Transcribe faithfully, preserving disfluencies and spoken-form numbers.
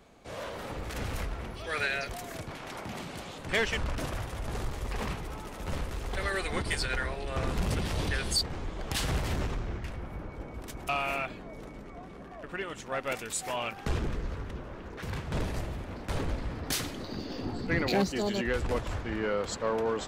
Where are they at? Parachute! Tell me where the Wookiees at, or I'll, uh, kids. Uh... They're pretty much right by their spawn. Speaking of Wookiees, did you guys watch the, uh, Star Wars